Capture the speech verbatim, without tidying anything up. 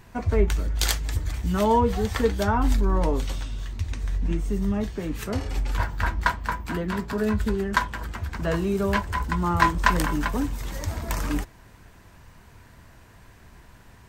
Paper. No, just a down brush. This is my paper. Let me put in here the little mouse like this one.